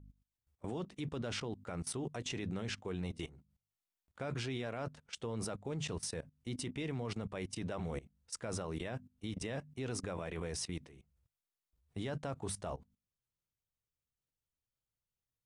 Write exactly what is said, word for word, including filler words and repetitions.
Вот и подошел к концу очередной школьный день. «Как же я рад, что он закончился, и теперь можно пойти домой», — сказал я, идя и разговаривая с Витой. «Я так устал».